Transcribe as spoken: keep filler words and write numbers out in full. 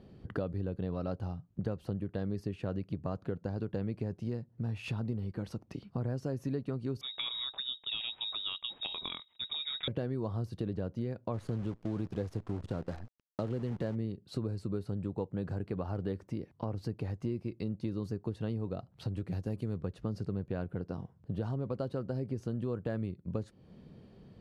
کا بھی لگنے والا تھا۔ جب سنجو ٹیمی سے شادی کی بات کرتا ہے تو ٹیمی کہتی ہے میں شادی نہیں کر سکتی، اور ایسا اسی لیے کیونکہ اس ٹیمی وہاں سے چلی جاتی ہے اور سنجو پوری طرح سے ٹوٹ جاتا ہے۔ اگلے دن ٹیمی صبح صبح سنجو کو اپنے گھر کے باہر دیکھتی ہے اور اسے کہتی ہے کہ ان چیزوں سے کچھ نہیں ہوگا۔ سنجو کہتا ہے کہ میں بچپن سے تمہیں پیار کرتا ہوں، جہاں میں پتہ چلتا ہے کہ سنجو اور ٹیمی بچپن